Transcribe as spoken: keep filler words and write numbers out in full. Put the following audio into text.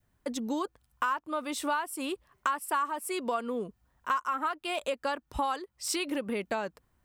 मजगूत, आत्मविश्वासी आ साहसी बनू आ अहाँकेँ एकर फल शीघ्र भेटत।